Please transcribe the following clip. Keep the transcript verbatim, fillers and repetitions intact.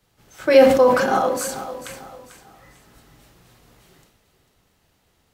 Three or four curls.